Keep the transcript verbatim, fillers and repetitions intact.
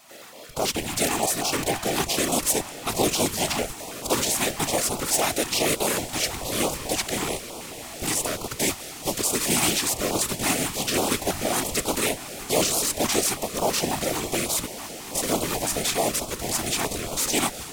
Каждую неделю мы слышим только лучшие лекции от лучших видео, в том числе от участников сайта джей о эм точка эл точка ю а. Не знаю, как ты, но после феерического выступления диджея Liquid Mind в декабре я уже соскучился по хорошему драм-н-бейсу. Серега не возвращается к этому замечательному стилю